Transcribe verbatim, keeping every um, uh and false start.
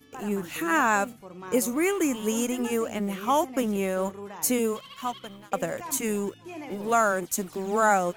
you have is really leading you and helping you to help another, to learn, to grow,